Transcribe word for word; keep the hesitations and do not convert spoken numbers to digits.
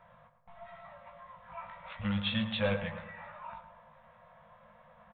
Включи Чапик.